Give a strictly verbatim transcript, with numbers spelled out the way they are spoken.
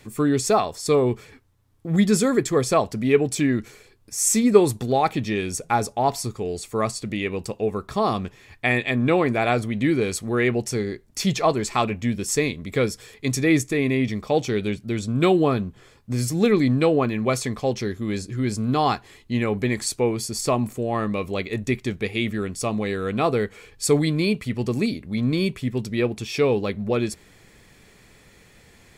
for yourself. So we deserve it to ourselves to be able to see those blockages as obstacles for us to be able to overcome, and, and knowing that as we do this, we're able to teach others how to do the same. Because in today's day and age and culture, there's there's no one, there's literally no one in Western culture who is who is not, you know, been exposed to some form of like addictive behavior in some way or another. So we need people to lead. We need people to be able to show like what is